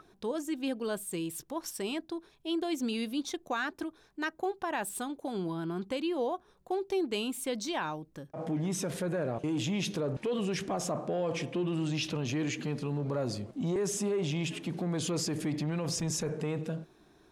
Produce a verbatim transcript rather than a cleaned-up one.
doze vírgula seis por cento em dois mil e vinte e quatro, na comparação com o ano anterior, com tendência de alta. A Polícia Federal registra todos os passaportes, todos os estrangeiros que entram no Brasil. E esse registro, que começou a ser feito em mil novecentos e setenta,